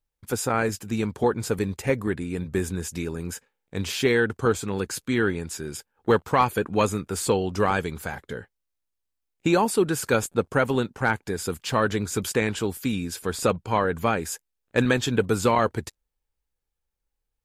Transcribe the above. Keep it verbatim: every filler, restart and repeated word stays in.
emphasized the importance of integrity in business dealings and shared personal experiences where profit wasn't the sole driving factor. He also discussed the prevalent practice of charging substantial fees for subpar advice and mentioned a bizarre potential